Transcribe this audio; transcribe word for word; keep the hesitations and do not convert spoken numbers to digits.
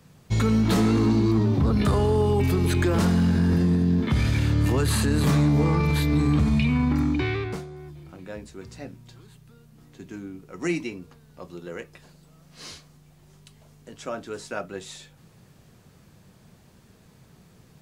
Into an open sky, voices we once knew. I'm going to attempt to do a reading of the lyric and trying to establish